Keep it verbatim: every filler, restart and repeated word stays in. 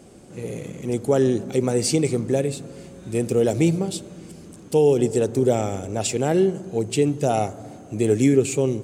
eh, en el cual hay más de cien ejemplares dentro de las mismas, todo literatura nacional, ochenta de los libros son